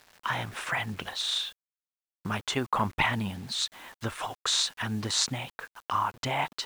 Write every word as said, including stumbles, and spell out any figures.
I am friendless. My two companions, the fox and the snake, are dead.